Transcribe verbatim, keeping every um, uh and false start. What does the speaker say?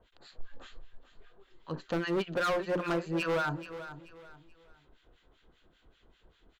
Установить браузер Mozilla.